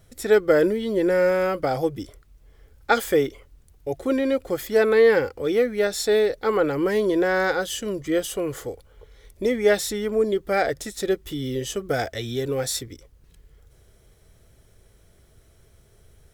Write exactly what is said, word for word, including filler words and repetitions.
tire baanu yi nyinaa baa hɔ bi. Afei, Ɔkunni ne Kofi Annan a ɔyɛ wiase amanaman nyinaa asomdwoe somfo ne wiase yi mu nipa atitire pii nso baa ayie no ase bi.